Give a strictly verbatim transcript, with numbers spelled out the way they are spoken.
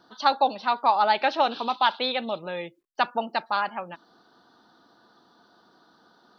ชาวกงชาวเกาะอะไรก็ชวนเขามาปาร์ตี้กันหมดเลยจับปงจับปลาแถวนั้น